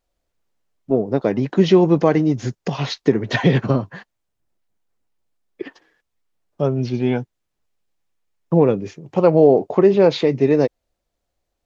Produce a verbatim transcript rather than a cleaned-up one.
もうなんか陸上部ばりにずっと走ってるみたいな感じでや、そうなんですよ。ただもう、これじゃ試合出れない。